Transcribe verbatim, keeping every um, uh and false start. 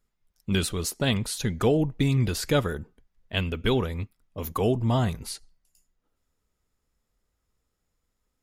This was thanks to gold being discovered and the building of gold mines.